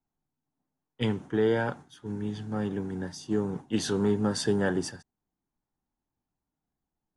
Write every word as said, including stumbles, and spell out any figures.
Emplea su misma iluminación y su misma señalización.